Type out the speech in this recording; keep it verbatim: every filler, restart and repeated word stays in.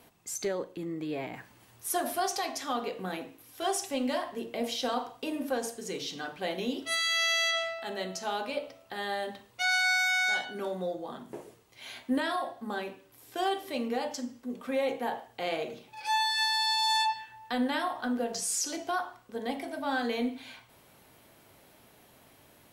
still in the air. So first I target my first finger, the F sharp, in first position. I play an E and then target and that normal one. Now my third finger to create that A. And now I'm going to slip up the neck of the violin